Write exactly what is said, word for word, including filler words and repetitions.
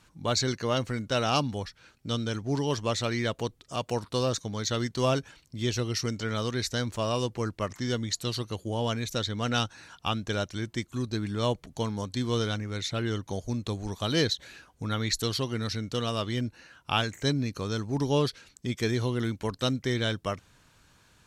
va a ser el que va a enfrentar a ambos, donde el Burgos va a salir a por, a por todas como es habitual, y eso que su entrenador está enfadado por el partido amistoso que jugaban esta semana ante el Athletic Club de Bilbao con motivo del aniversario del conjunto burgalés. Un amistoso que no sentó nada bien al técnico del Burgos y que dijo que lo importante era el partido